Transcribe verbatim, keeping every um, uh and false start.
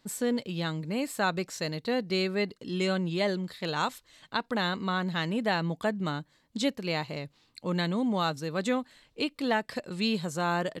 सन young ने साबिक senator David Leone येल्म खिलाफ अपना मानहानि ਦਾ ਮੁਕੱਦਮਾ ਜਿੱਤ ਲਿਆ ਹੈ। ਉਹਨਾਂ ਨੂੰ ਮੁਆਵਜ਼ੇ ਵਜੋਂ ਇੱਕ ਲੱਖ ਵੀਹ ਹਜ਼ਾਰ